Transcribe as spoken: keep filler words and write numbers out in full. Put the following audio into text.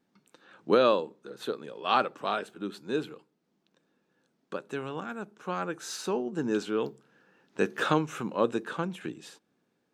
Well, there are certainly a lot of products produced in Israel, but there are a lot of products sold in Israel that come from other countries.